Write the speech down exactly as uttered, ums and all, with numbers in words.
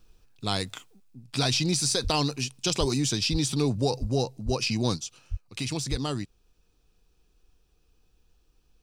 Like, like she needs to set down, just like what you said, she needs to know what what what she wants. Okay, she wants to get married.